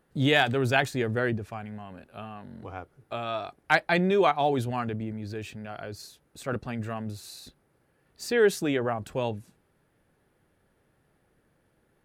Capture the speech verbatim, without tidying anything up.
Yeah, there was actually a very defining moment. Um, what happened? Uh, I, I knew I always wanted to be a musician. I was, started playing drums seriously around twelve,